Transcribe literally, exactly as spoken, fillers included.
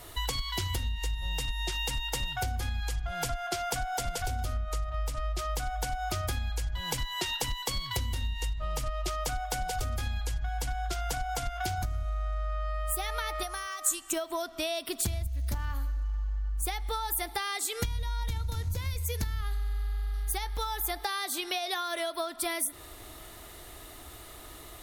Que eu vou ter que te explicar. Se é porcentagem melhor eu vou te ensinar. Se é porcentagem melhor eu vou te ensinar.